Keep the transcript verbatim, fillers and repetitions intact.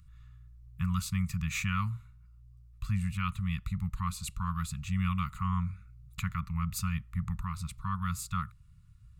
and listening to this show, please reach out to me at peopleprocessprogress at gmail dot com. Check out the website, people process progress dot com.